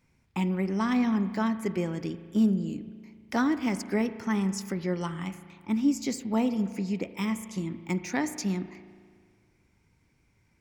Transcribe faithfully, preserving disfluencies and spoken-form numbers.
and rely on God's ability in you. God has great plans for your life, and He's just waiting for you to ask Him and trust Him